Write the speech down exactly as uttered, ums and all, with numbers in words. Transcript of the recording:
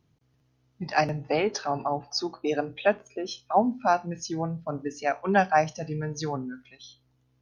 Mit einem Weltraumaufzug wären plötzlich Raumfahrtmissionen von bisher unerreichter Dimension möglich.